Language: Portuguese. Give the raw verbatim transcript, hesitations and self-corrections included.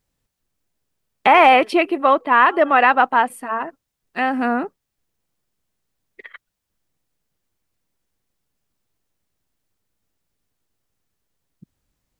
É, tinha que voltar, demorava a passar. Aham.